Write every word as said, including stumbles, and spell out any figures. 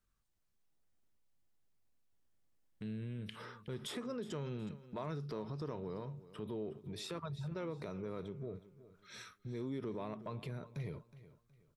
음, 아니, 최근에 좀 많아졌다고 하더라고요. 저도 근데 시작한 지 한 달밖에 안 돼가지고, 근데 의외로 많, 많긴 하- 해요.